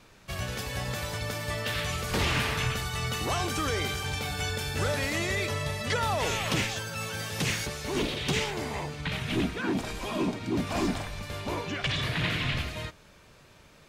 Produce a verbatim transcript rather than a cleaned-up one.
Round three. Ready, go!